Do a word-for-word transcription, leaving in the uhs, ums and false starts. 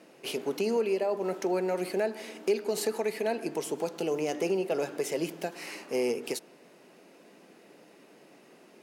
Ejecutivo liderado por nuestro gobernador regional, el Consejo Regional y por supuesto la unidad técnica, los especialistas eh, que